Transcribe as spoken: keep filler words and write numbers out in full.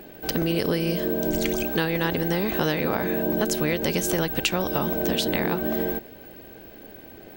immediately... No, you're not even there? Oh, there you are. That's weird. I guess they like patrol... Oh, there's an arrow.